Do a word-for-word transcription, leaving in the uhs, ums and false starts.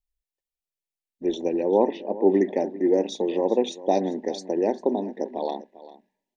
Des de llavors ha publicat diverses obres tant en castellà com en català.